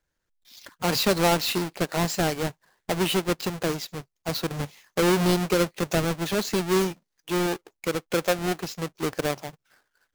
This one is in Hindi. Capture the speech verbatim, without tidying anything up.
अरशद वारसी का कहाँ से आ गया? अभिषेक बच्चन था इसमें असुर में, और वो मेन कैरेक्टर था। मैं पूछ रहा हूँ सीबीआई जो कैरेक्टर था वो किसने प्ले करा था?